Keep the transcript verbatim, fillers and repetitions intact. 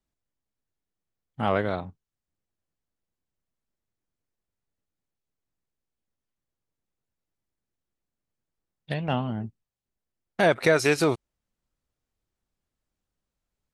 Ah, legal. Tem não, né? É, porque às vezes eu